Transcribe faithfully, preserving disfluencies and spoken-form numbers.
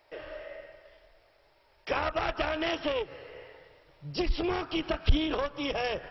काबा जाने से जिस्मों की तकहीर होती है,